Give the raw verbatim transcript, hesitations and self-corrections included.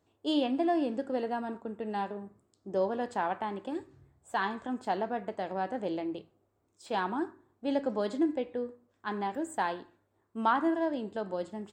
ఈ ఎండలో ఎందుకు వెళదామనుకుంటున్నారు? దోవలో చావటానికా? సాయంత్రం చల్లబడ్డ తర్వాత వెళ్ళండి. శ్యామ, వీళ్ళకు భోజనం పెట్టు అన్నారు సాయి. మాధవరావు ఇంట్లో భోజనం